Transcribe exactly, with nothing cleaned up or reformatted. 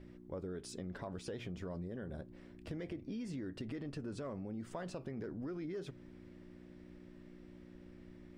whether it's in conversations or on the internet, can make it easier to get into the zone when you find something that really is